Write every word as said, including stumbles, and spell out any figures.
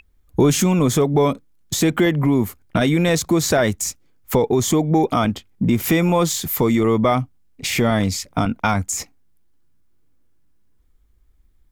Osun-Osogbo Sacred Grove na UNESCO site for Osogbo and dey famous for Yoruba shrines and art.